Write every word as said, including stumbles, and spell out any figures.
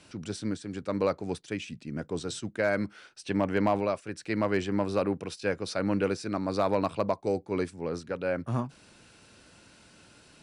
protože si myslím, že tam byl jako ostřejší tým, jako se Sukem, s těma dvěma vole africkýma věžema vzadu, prostě jako Simon Daly si namazával na chleba kohokoliv, vole, s Gadem. Aha.